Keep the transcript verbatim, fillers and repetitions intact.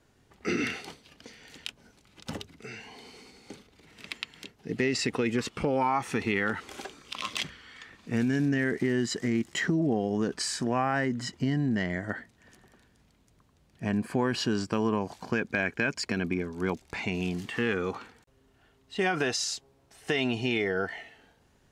they basically just pull off of here. And then there is a tool that slides in there and forces the little clip back. That's going to be a real pain too. So you have this thing here